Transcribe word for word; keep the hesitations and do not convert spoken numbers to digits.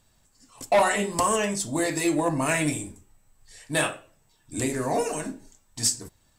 are in mines where they were mining. Now, later on, this